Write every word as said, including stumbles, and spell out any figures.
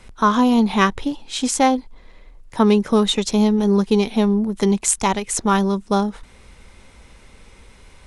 "I unhappy?" she said, coming closer to him and looking at him with an ecstatic smile of love.